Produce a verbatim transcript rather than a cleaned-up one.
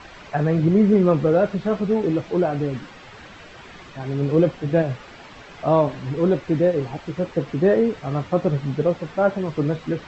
انا انجليزي ما بداتش اخده الا في اولى اعدادي، يعني من اولى ابتدائي. اه من اولى ابتدائي لحد سته ابتدائي، انا فتره الدراسه بتاعتي ما كناش لسه